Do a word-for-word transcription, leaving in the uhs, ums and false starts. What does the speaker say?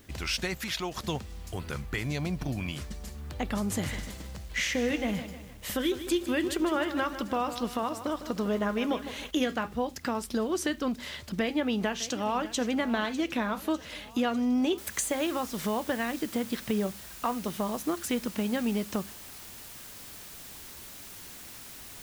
mit der Steffi Schluchter und dem Benjamin Bruni. Ein ganz schöner Freitag wünschen wir euch nach der Basler Fasnacht oder wenn auch immer ihr diesen Podcast hört. Und der Benjamin, der strahlt schon wie ein Maienkäfer. Ich habe nicht gesehen, was er vorbereitet hat. Ich bin ja an der Fasnacht gesehen. Der Benjamin hat da